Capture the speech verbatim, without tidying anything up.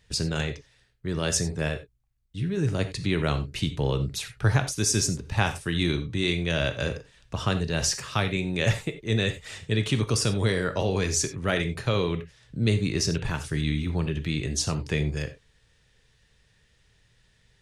a night, realizing that you really like to be around people, and perhaps this isn't the path for you, being uh, uh, behind the desk, hiding uh, in a in a cubicle somewhere, always writing code, maybe isn't a path for you. You wanted to be in something that